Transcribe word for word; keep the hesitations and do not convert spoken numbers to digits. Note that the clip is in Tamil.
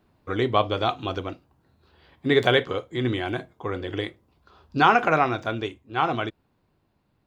முரளி பாப்தாதா மதுபன். இன்றைக்கு தலைப்பு இனிமையான குழந்தைகளே. ஞானக்கடலான தந்தை ஞானம் அளி